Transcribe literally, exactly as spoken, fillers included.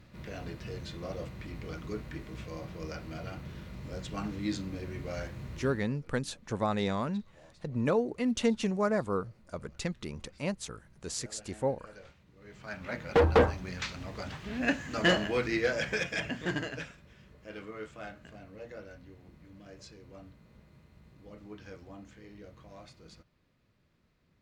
apparently takes a lot of people, and good people for, for that matter. That's one reason maybe why. Jürgen, Prince Trevanion, had no intention whatever of attempting to answer the sixty-four. Very fine record, and I think we have to knock on, knock on wood here. Had a very fine, fine record, and you, you might say one, what would have one failure cost us?